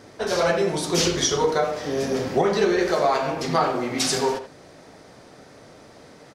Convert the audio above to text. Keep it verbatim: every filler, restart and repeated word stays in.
ndabara ndi musuko cyo bishoboka wongere wereka abantu impano wibitseho